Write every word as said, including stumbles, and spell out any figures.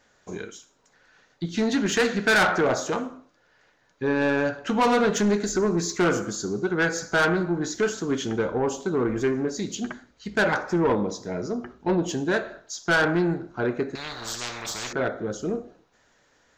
alıyoruz. İkinci bir şey hiperaktivasyon. E, tubaların içindeki sıvı visköz bir sıvıdır ve spermin bu visköz sıvı içinde oosite doğru yüzebilmesi için hiperaktive olması lazım. Onun için de spermin hareketinin hızlanması, hiperaktivasyonu